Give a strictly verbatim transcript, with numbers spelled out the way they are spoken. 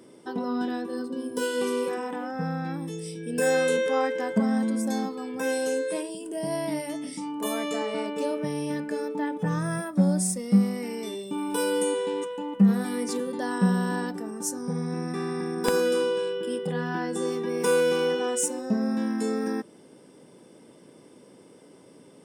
Agora Deus me guiará, e não importa quantos não vão entender, importa é que eu venha cantar pra você, anjo da canção que traz revelação.